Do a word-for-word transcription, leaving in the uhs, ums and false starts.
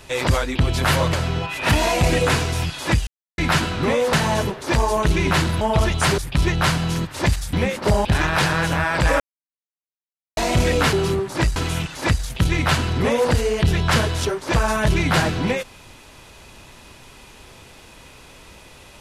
Everybody put your fuck up. Hey, we have a party on to nah, nah, nah. Hey, go ahead and touch your body like me.